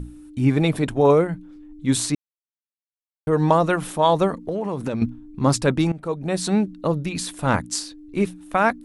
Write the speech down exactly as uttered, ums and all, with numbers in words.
Even if it were, you see, her mother, father, all of them must have been cognizant of these facts. If facts